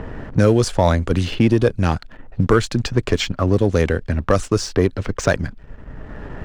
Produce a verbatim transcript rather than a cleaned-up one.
Noah was falling, but he heeded it not, and burst into the kitchen a little later in a breathless state of excitement.